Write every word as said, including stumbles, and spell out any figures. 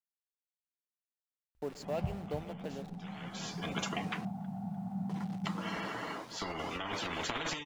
Volkswagen Дом на колесах. In between. So now is your mortality.